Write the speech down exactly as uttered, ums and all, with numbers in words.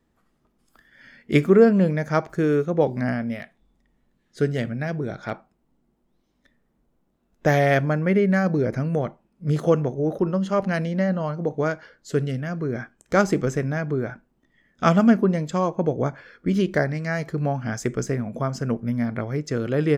อีกเรื่องนึงนะครับคือเขาบอกงานเนี่ยส่วนใหญ่มันน่าเบื่อครับแต่มันไม่ได้น่าเบื่อทั้งหมดมีคนบอกว่าคุณต้องชอบงานนี้แน่นอนเขาบอกว่าส่วนใหญ่น่าเบื่อ เก้าสิบเปอร์เซ็นต์ น่าเบื่อเอาทำไมคุณยังชอบเขาบอกว่าวิธีการง่ายๆคือมองหา สิบเปอร์เซ็นต์ ของความสนุกในงานเราให้เจอและเรียน